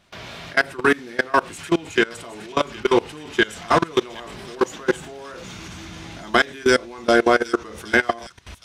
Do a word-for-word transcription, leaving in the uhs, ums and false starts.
After reading the Anarchist Tool Chest, I would love to build a tool chest. I really don't have the floor space for it. I may do that one day later, but for now,